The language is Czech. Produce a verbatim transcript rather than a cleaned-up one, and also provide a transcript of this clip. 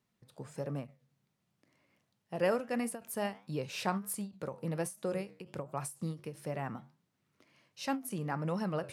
firmy. Reorganizace je šancí pro investory i pro vlastníky firem. Šancí na mnohem lepší